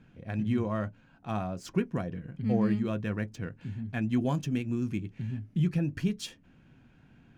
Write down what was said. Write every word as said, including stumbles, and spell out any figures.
and mm-hmm. you are a scriptwriter mm-hmm. or you are a director mm-hmm. and you want to make movie, mm-hmm. you can pitch